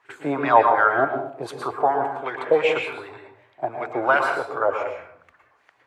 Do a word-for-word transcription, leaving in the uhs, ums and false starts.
The female variant is performed flirtatiously and with less aggression.